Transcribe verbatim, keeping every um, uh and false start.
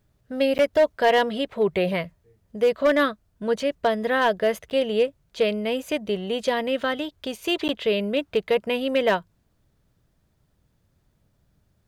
मेरे तो करम ही फूटे हैं। देखो ना, मुझे पंद्रह अगस्त के लिए चेन्नई से दिल्ली जाने वाली किसी भी ट्रेन में टिकट नहीं मिला।